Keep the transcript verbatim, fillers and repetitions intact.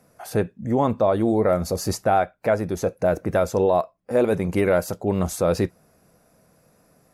se juontaa juurensa, siis tämä käsitys, että pitäisi olla helvetin kireässä kunnossa ja sitten